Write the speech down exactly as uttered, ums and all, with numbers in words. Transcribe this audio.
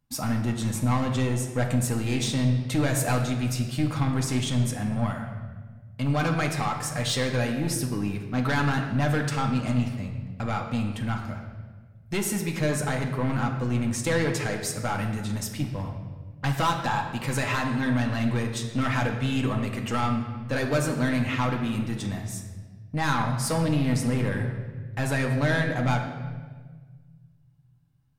on Indigenous knowledges, reconciliation, two S L G B T Q conversations, and more. In one of my talks, I shared that I used to believe my grandma never taught me anything about being Tunaka. This is because I had grown up believing stereotypes about Indigenous people. I thought that because I hadn't learned my language, nor how to bead or make a drum, that I wasn't learning how to be Indigenous. Now, so many years later, as I have learned about